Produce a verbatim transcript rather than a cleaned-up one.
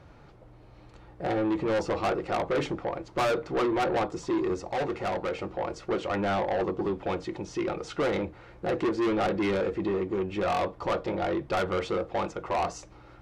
And you can also hide the calibration points. But what you might want to see is all the calibration points, which are now all the blue points you can see on the screen. That gives you an idea if you did a good job collecting a diverse set of points across